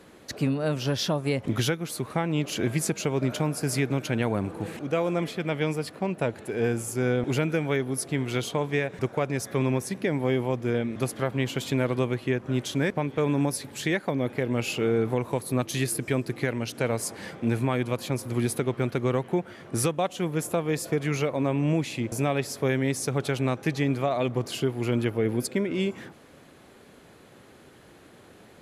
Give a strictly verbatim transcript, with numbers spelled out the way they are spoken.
w Rzeszowie. Grzegorz Suchanicz, wiceprzewodniczący Zjednoczenia Łemków. Udało nam się nawiązać kontakt z Urzędem Wojewódzkim w Rzeszowie, dokładnie z pełnomocnikiem wojewody do spraw mniejszości narodowych i etnicznych. Pan pełnomocnik przyjechał na kiermesz w Olchowcu, na trzydziesty piąty kiermesz teraz w maju dwa tysiące dwudziestego piątego roku. Zobaczył wystawę i stwierdził, że ona musi znaleźć swoje miejsce chociaż na tydzień, dwa albo trzy w Urzędzie Wojewódzkim i